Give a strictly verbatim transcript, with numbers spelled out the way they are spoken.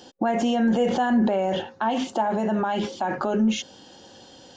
Wedi ymddiddan byr, aeth Dafydd ymaith â gwn siwgr.